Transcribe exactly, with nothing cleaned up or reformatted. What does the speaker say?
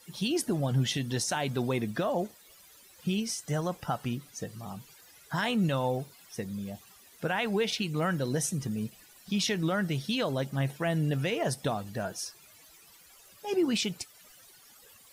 He's the one who should decide the way to go. He's still a puppy, said Mom. I know, said Mia, but I wish he'd learn to listen to me. He should learn to heel like my friend Nevaeh's dog does. Maybe we should... T-